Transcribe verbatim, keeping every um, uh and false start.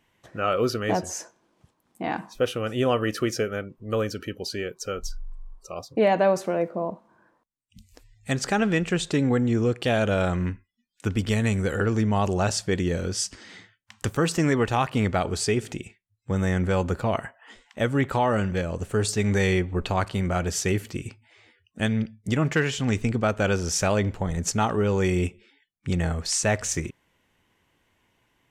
No, it was amazing. That's, yeah. Especially when Elon retweets it and then millions of people see it. So it's it's awesome. Yeah, that was really cool. And it's kind of interesting when you look at um, the beginning, the early Model S videos. The first thing they were talking about was safety when they unveiled the car. Every car unveil, the first thing they were talking about is safety. And you don't traditionally think about that as a selling point. It's not really, you know, sexy.